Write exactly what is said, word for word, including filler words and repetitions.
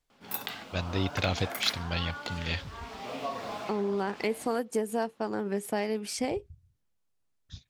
Ben de itiraf etmiştim ben yaptım diye. Allah. E sonra ceza falan vesaire bir şey.